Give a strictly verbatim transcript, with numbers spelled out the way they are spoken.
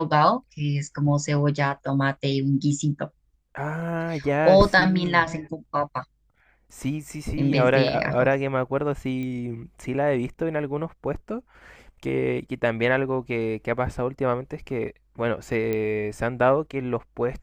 refogado, que es como cebolla, tomate y un guisito. Ah, ya, O también la sí. hacen con papa Sí, sí, en sí. vez Ahora, de arroz. ahora que me acuerdo, sí, sí la he visto en algunos puestos. Que, que también algo que, que ha pasado últimamente es que, bueno, se, se han dado que en los puestos